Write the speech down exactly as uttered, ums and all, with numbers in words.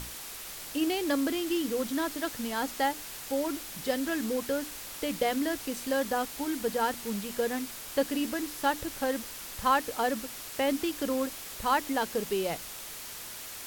इ'नें नंबरें गी योजना च रक्खने आस्तै फोर्ड, जनरल मोटर्स ते डेमलर किसलर दा कुल बजार पूंजीकरण तकरीबन सट्ठ खरब ठाठ अरब पैंत्ती करोड़ ठाठ लक्ख रपेऽ ऐ।